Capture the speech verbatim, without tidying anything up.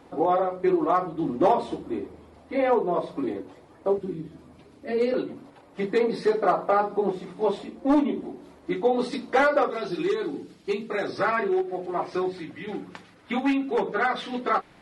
Agora, pelo lado do nosso cliente. Quem é o nosso cliente? É o turista. É ele que tem de ser tratado como se fosse único e como se cada brasileiro, empresário ou população civil que o encontrasse o tratasse